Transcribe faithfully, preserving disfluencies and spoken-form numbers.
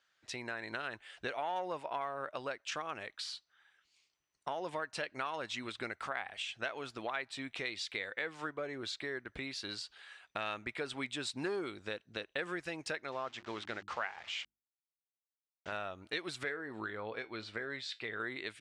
nineteen ninety-nine, that all of our electronics, all of our technology was going to crash. That was the Y two K scare. Everybody was scared to pieces um, because we just knew that, that everything technological was going to crash. Um, it was very real. It was very scary. If